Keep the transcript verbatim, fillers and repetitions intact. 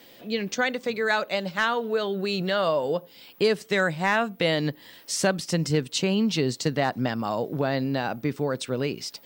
You know, trying to figure out, and how will we know if there have been substantive changes to that memo when uh, before it's released?